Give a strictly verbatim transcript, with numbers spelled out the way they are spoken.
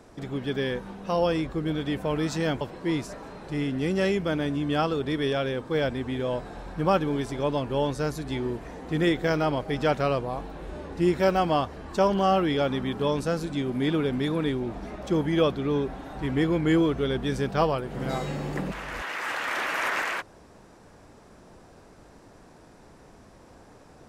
ဒီခုဖြစ်တဲ့ Hawaii Community Foundation of Peace ဒီငြိမ်းချမ်းရေးဗန်ဒန်ကြီးများလို့အဓိပ္ပာယ်ရတဲ့အဖွဲ့ကနေပြီးတော့မြန်မာဒီမိုကရေစီခေါင်းဆောင်ဒေါ်အောင်ဆန်းစုကြည်ကိုဒီနေ့အခမ်းအနားမှာဖိတ်ကြားထားတာပါဒီအခမ်းအနားမှာကျောင်းသားတွေကနေပြီးဒေါ်အောင်ဆန်းစုကြည်ကိုမေးလို့တဲ့မေးခွန်းတွေကိုကြိုပြီးတော့သူတို့ဒီမေးခွန်းမေးဖို့အတွက်လည်းပြင်ဆင်ထားပါတယ်ခင်ဗျာ